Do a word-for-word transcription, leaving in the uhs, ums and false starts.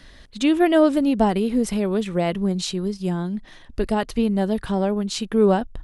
Did you ever know of anybody whose hair was red when she was young, but got to be another color when she grew up?